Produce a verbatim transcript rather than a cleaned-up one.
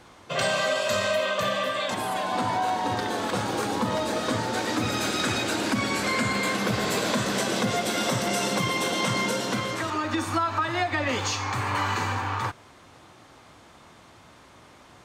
Владислав Олегович.